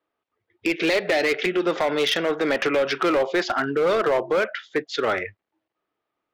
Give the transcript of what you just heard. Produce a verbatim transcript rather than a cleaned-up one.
It led directly to the formation of the Meteorological Office under Robert Fitzroy.